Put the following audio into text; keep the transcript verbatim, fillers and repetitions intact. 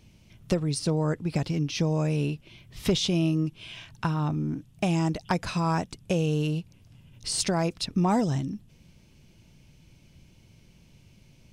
the resort. We got to enjoy fishing, um, and I caught a striped marlin.